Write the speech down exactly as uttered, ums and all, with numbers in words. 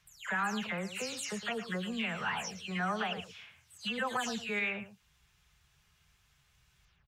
brown characters just like living their lives, you know, like you don't want to hear